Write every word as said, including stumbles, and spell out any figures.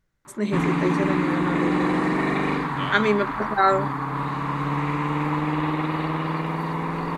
necesita y se lo niegan a uno. A mí me ha pasado.